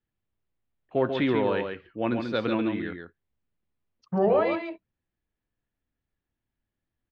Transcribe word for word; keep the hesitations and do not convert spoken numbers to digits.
Port Roy, one and seven on the year. Roy?